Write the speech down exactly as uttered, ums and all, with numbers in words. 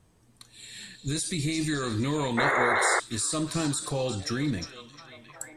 This behavior of neural networks is sometimes called dreaming.